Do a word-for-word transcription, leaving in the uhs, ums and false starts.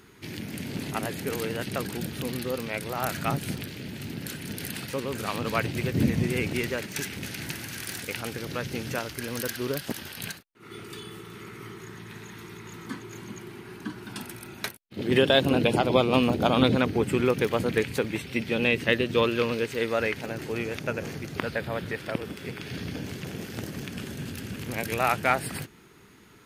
আর আজকের ওয়েদারটা খুব সুন্দর, মেঘলা আকাশ। চলো গ্রামের বাড়ির দিকে ধীরে ধীরে এগিয়ে যাচ্ছি, এখান থেকে প্রায় তিন চার কিলোমিটার দূরে। ভিডিওটা এখানে দেখাতে পারলাম না, কারণ এখানে প্রচুর লোক এপাশে দেখছো বৃষ্টির জন্য এই সাইডে জল জমে গেছে। এবার এখানে পরিবেশটা কিছুটা দেখাবার চেষ্টা করছি, মেঘলা আকাশ।